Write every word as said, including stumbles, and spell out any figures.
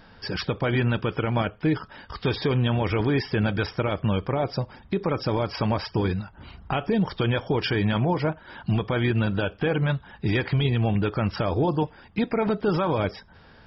што павінны падтрымаць тых, хто сёння можа выйсці на бесстратную працу і працаваць самастойна. А тым, хто не хоча і не можа, мы павінны даць тэрмін як мінімум да канца году і прыватызаваць